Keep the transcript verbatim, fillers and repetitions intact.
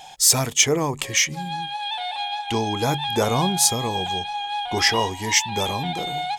سر چرا کشی؟ دولت در آن سرا و گشایش در آن در است.